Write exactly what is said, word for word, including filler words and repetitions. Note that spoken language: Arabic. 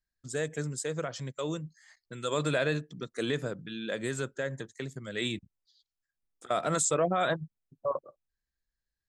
زيك لازم نسافر عشان نكون، لان ده برضه العياده دي بتبقى متكلفه بالاجهزه بتاعتي، انت بتكلف ملايين. فانا الصراحه